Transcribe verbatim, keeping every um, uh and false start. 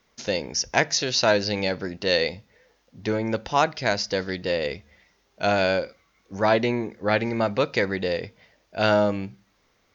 things. Exercising every day, doing the podcast every day, uh, writing writing my book every day. Um,